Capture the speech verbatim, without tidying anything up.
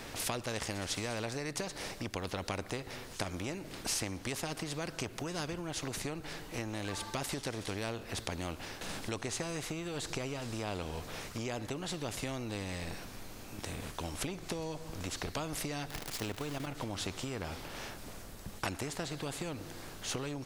falta de generosidad de las derechas, y por otra parte también se empieza a atisbar que pueda haber una solución en el espacio territorial español. Lo que se ha decidido es que haya diálogo, y ante una situación de, de conflicto, discrepancia, se le puede llamar como se quiera. Ante esta situación solo hay un